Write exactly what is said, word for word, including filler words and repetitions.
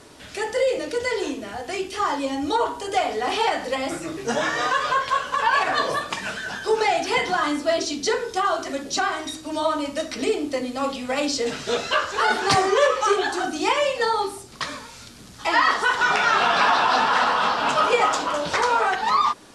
Caterina, Catalina, the Italian mortadella hairdress. Who made headlines when she jumped out of a giant spumoni at the Clinton inauguration, has now looked into the annals and theatrical horror